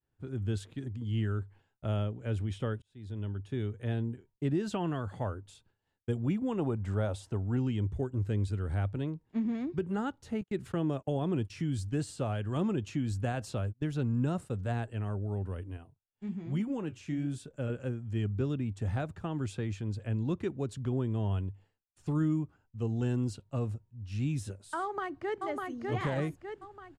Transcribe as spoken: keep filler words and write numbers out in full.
this year uh, as we start season number two. And it is on our hearts that we want to address the really important things that are happening, mm-hmm. but not take it from a, oh, I'm going to choose this side or I'm going to choose that side. There's enough of that in our world right now. Mm-hmm. We want to choose uh, uh, the ability to have conversations and look at what's going on through the lens of Jesus. Oh my goodness! Oh my goodness! Okay? Good. Oh my